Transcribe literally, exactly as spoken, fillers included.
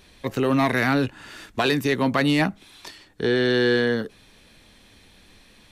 Barcelona, Real, Valencia y compañía. Eh,